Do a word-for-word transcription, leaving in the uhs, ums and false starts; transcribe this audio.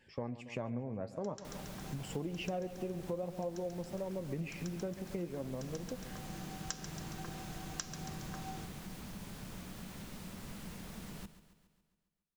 Şu an hiçbir şey anlamam dersin ama bu soru işaretleri bu kadar fazla olmasına rağmen beni şimdiden çok heyecanlandırdı.